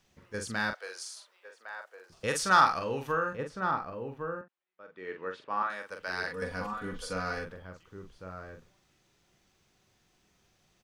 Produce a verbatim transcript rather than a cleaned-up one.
This map is, this map is, it's not over. It's not over. But dude, we're spawning at the back. They have coop side. They have coop side.